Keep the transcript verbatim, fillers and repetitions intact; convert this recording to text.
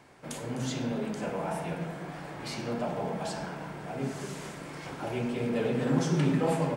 con un signo de interrogación. Y si no, tampoco pasa nada, ¿vale? ¿Alguien quiere intervenir? Tenemos un micrófono.